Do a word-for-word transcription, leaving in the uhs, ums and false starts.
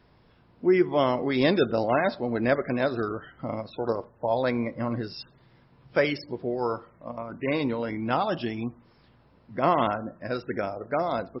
We've uh, we ended the last one with Nebuchadnezzar uh, sort of falling on his face before uh, Daniel, acknowledging God as the God of gods.